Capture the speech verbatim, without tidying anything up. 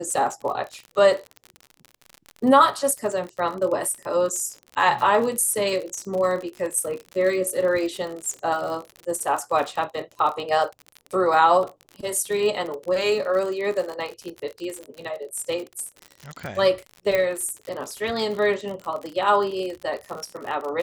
Sasquatch, but not just because I'm from the West Coast. I, I would say it's more because like various iterations of the Sasquatch have been popping up throughout history and way earlier than the nineteen fifties in the United States. Okay. Like there's an Australian version called the Yowie that comes from Aboriginal